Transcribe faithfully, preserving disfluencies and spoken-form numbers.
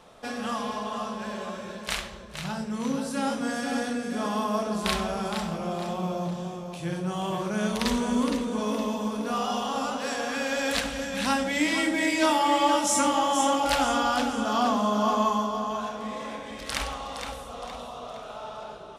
هنوزم انگار زهرا کنار اون گلانه حبیبی یا سار الله